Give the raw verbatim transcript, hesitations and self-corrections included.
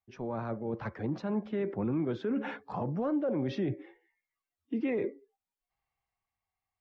좋아하고 다 괜찮게 보는 것을 거부한다는 것이 이게